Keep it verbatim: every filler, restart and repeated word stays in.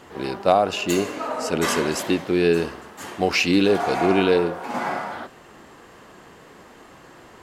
proprietari și să le se restituie moșiile, pădurile,